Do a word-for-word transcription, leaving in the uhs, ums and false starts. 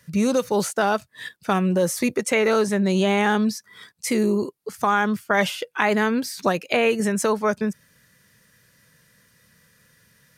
beautiful stuff, from the sweet potatoes and the yams to farm fresh items like eggs and so forth. And